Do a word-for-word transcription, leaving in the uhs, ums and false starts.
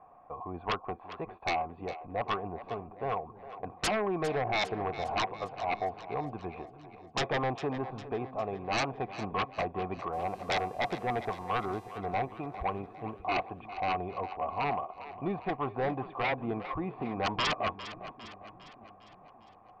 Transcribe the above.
who he's worked with six times, yet never in the same film, and finally made it happen with the help of Apple's film division. Like I mentioned, this is based on a non-fiction book by David Grann about an epidemic of murders in the nineteen twenties in Osage County, Oklahoma. Newspapers then described the increasing number of